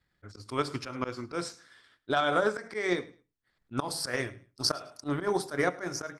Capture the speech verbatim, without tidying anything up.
Pues estuve escuchando eso. Entonces, la verdad es de que no sé. O sea, a mí me gustaría pensar